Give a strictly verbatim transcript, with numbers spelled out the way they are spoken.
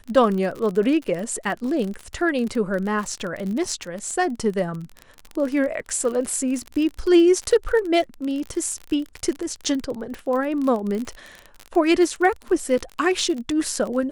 Doña Rodriguez, at length, turning to her master and mistress, said to them, "Will your excellencies be pleased to permit me to speak to this gentleman for a moment? For it is requisite I should do so in